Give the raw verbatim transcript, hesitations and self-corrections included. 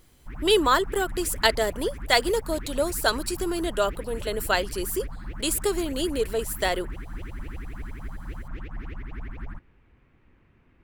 మీ malpractice attorney తగిన కోర్టులో సముచితమైన డాక్యుమెంట్లను ఫైల్ చేసి డిస్కవరీని నిర్వహిస్తారు.